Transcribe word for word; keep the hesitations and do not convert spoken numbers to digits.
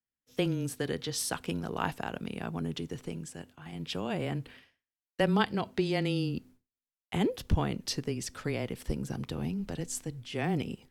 things that are just sucking the life out of me. I want to do the things that I enjoy, and there might not be any end point to these creative things I'm doing, but it's the journey